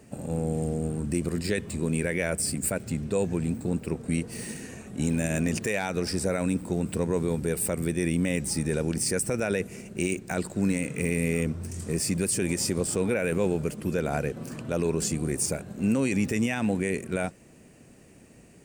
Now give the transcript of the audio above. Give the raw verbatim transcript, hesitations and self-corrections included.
Ho dei progetti con i ragazzi, infatti dopo l'incontro qui in, nel teatro ci sarà un incontro proprio per far vedere i mezzi della Polizia Statale e alcune eh, situazioni che si possono creare proprio per tutelare la loro sicurezza. Noi riteniamo che la